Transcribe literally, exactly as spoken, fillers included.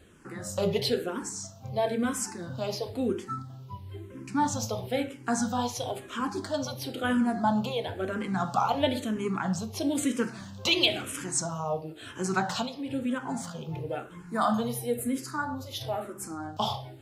Äh, bitte was? Na, die Maske. Ja, ist doch gut. Schmeiß das doch weg. Also weißt du, auf Party können so zu dreihundert Mann gehen, aber dann in der Bahn, wenn ich dann neben einem sitze, muss ich das Ding in der Fresse haben. Also da kann ich mich nur wieder aufregen drüber. Ja, und wenn ich sie jetzt nicht trage, muss ich Strafe zahlen. Oh.